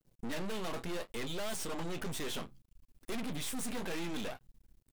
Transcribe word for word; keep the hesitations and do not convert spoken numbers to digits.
ഞങ്ങൾ നടത്തിയ എല്ലാ ശ്രമങ്ങൾക്കും ശേഷം എനിക്ക് വിശ്വസിക്കാൻ കഴിയുന്നില്ല